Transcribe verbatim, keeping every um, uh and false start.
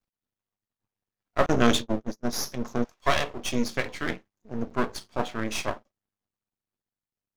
Other notable business include the Pineapple Cheese Factory and the Brooks Pottery Shop.